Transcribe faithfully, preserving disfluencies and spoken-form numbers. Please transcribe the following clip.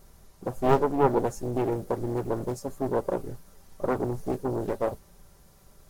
La ciudad de Viena, la ascendida en tal línea irlandesa, fue Batavia, ahora conocida como Jakarta.